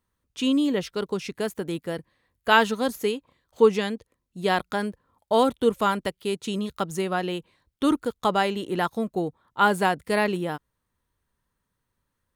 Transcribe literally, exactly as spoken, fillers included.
چینی لشکر کو شکست دے کر کاشغر سے خجند، یارقند اور تُرفان تک کے چینی قبضے والے ترک قبائلی علاقوں کو آزاد کرا لیا ۔